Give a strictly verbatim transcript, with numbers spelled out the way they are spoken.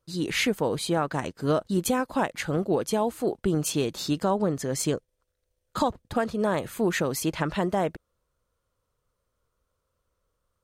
议是否需要改革，以加快成果交付，并且提高问责性。C O P 二十九 副首席谈判代表